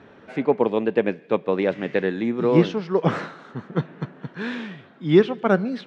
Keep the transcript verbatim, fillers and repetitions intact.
¿Por dónde te, me, te podías meter el libro? Y eso es lo... y eso para mí es